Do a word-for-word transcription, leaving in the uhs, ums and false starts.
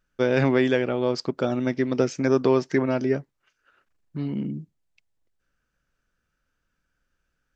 वह- वही लग रहा होगा उसको कान में कि मतलब इसने तो दोस्ती बना लिया। हम्म।